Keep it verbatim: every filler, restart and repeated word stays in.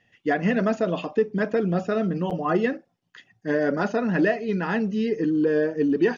يعني هنا مثلا لو حطيت ميتال مثلا من نوع معين، آه مثلا هلاقي ان عندي اللي بيحصل